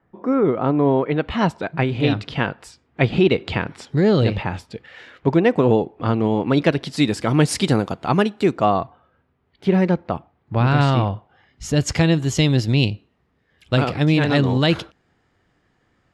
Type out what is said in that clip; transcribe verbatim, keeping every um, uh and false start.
僕、あの、in the past, I hate yeah. cats. I hated cats. Really? In the past. 僕猫を、あの、まあ、言い方きついですけど、あんまり好きじゃなかった。あまりっていうか、嫌いだった。Wow. So that's kind of the same as me. Like, I mean, I like